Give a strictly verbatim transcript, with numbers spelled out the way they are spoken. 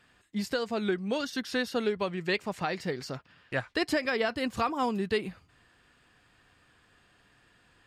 i stedet for at løbe mod succes, så løber vi væk fra fejltagelser. Ja. Det tænker jeg, det er en fremragende idé.